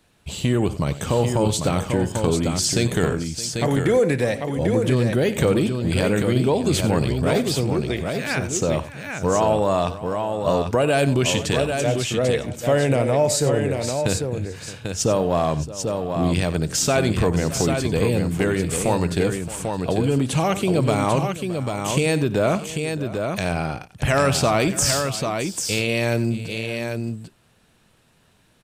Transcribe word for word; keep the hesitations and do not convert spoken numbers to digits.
Here with my co-host, Doctor Cody Sinker. How are we doing today? How are we well, doing we're doing today? Great, Cody. Doing we great, had our green gold this morning, right? This morning, right? Yeah, so yeah, we're all uh, we're all uh, bright-eyed and bushy-tailed. That's bushy right. Tail. Firing on all cylinders. on all cylinders. so, um, so um, we have an exciting program for you today, and very informative. Uh, we're going to be talking about Candida, Candida, uh, parasites, parasites, and and.